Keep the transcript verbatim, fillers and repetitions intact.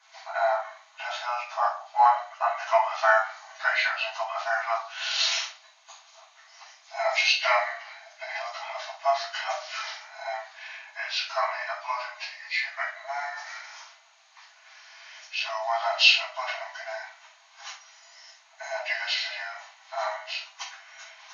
Um, Jessica's part one and the Goblet of Fire. I'm pretty sure it was in Goblet of Fire as well. Uh, I've just done a look at Hufflepuff Cup. Um, it's currently uploading to YouTube right now. So while that's uploading, I'm going to uh, do this video and